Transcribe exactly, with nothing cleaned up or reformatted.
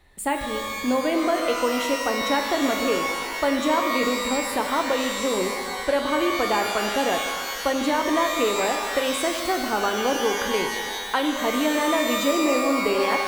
साठी नोव्हेंबर एकोणीसशे पंच्याहत्तरमध्ये पंजाब विरुद्ध सहा बळी घेऊन प्रभावी पदार्पण करत पंजाबला केवळ त्रेसष्ट धावांवर रोखले आणि हरियाणाला विजय मिळवून देण्यात